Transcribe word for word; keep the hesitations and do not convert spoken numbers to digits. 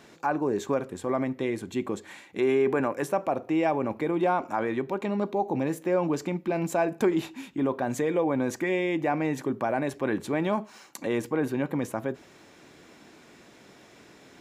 algo de suerte, solamente eso, chicos. Eh, bueno, esta partida, bueno, quiero ya, a ver, yo por qué no me puedo comer este hongo, es que en plan salto y, y lo cancelo. Bueno, es que ya me disculparán, es por el sueño, es por el sueño que me está afectando.